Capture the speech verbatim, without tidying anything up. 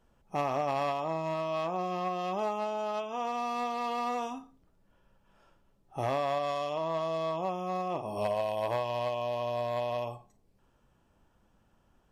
ఆ ఆ